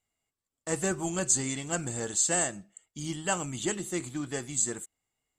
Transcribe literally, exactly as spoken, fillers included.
Adabu azzayri amhersan yella mgal tagduda d yizerfan.